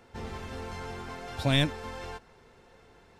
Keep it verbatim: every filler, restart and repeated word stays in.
Plant